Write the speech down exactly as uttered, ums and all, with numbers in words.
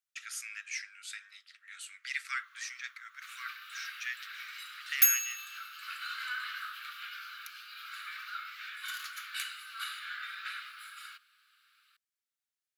başkasının ne düşündüğünü seninle ilgili biliyorsun. Biri farklı düşünecek, öbürü farklı düşünecek. Bir de yani